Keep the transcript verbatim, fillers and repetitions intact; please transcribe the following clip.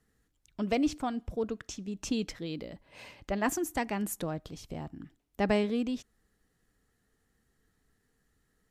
Und wenn ich von Produktivität rede, dann lass uns da ganz deutlich werden. Dabei rede ich